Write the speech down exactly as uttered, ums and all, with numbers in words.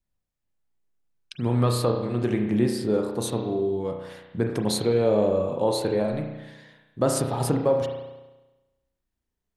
المهم يا اسطى الجنود الانجليز اغتصبوا بنت مصريه قاصر يعني. بس فحصل بقى مش...